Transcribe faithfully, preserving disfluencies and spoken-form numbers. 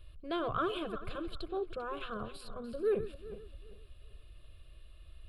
Now I have a comfortable dry house on the roof.